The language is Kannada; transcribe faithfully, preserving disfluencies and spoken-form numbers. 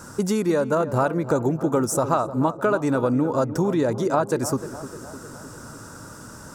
ನೈಜೀರಿಯಾದ ಧಾರ್ಮಿಕ ಗುಂಪುಗಳು ಸಹ ಮಕ್ಕಳ ದಿನವನ್ನು ಅದ್ಧೂರಿಯಾಗಿ ಆಚರಿಸುತ್ತವೆ.